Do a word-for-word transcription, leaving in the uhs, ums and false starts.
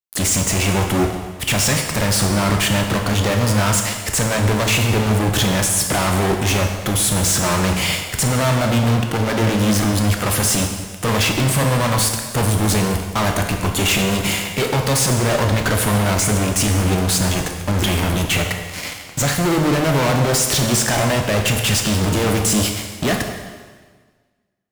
Tisíce životů. V časech, které jsou náročné pro každého z nás, chceme do vašich domovů přinést zprávu, že tu jsme s vámi. Chceme vám nabídnout pohledy lidí z různých profesí. Pro vaši informovanost, povzbuzení, ale taky potěšení. I o to se bude od mikrofonu následující hodinu snažit Ondřej Havlíček. Za chvíli budeme volat do střediska rané péče v Českých Budějovicích. Jak